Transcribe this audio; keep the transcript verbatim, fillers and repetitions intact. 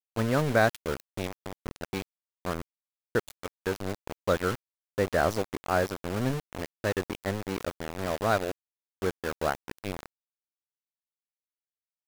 When young bachelors came from Kentucky on trips of business and pleasure, they dazzled the eyes of the women and excited the envy of their male rivals with their black retainers.